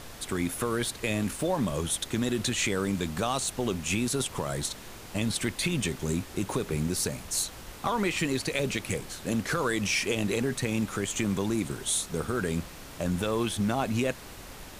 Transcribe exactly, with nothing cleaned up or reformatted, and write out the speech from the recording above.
first and foremost committed to sharing the gospel of Jesus Christ and strategically equipping the saints. Our mission is to educate, encourage, and entertain Christian believers, the hurting, and those not yet